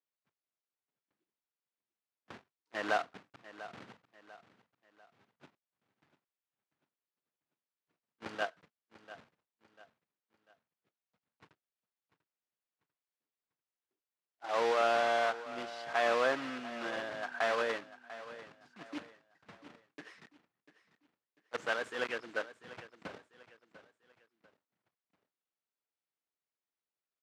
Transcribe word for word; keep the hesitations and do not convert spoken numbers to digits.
لا لا لا لا لا لا لا لا هو مش حيوان حيوان بس على اسئله كده عشان ده